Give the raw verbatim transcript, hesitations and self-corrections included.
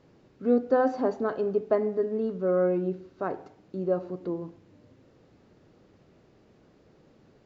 Reuters has not independently verified either photo